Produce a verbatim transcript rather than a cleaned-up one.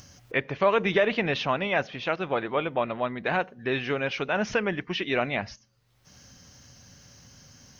اتفاق دیگری که نشانه‌ای از پیشرفت والیبال بانوان می‌دهد، لژیونر شدن سه ملی پوش ایرانی است.